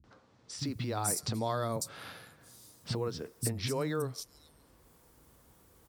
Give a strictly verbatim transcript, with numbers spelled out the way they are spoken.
C P I tomorrow. So what is it? Enjoy your